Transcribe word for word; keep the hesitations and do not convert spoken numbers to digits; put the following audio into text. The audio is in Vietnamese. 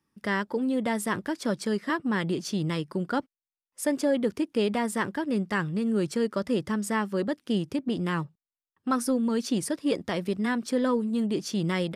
cá cũng như đa dạng các trò chơi khác mà địa chỉ này cung cấp. Sân chơi được thiết kế đa dạng các nền tảng nên người chơi có thể tham gia với bất kỳ thiết bị nào. Mặc dù mới chỉ xuất hiện tại Việt Nam chưa lâu nhưng địa chỉ này